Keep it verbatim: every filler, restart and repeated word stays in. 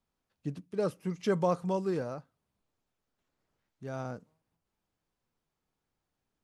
Gidip biraz Türkçe bakmalı ya. Ya